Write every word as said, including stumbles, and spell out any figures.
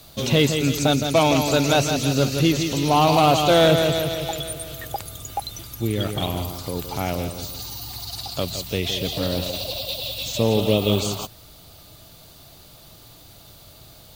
Tasting sent phones and messages of peace from long lost Earth. We are all co-pilots of Spaceship Earth. Soul Brothers.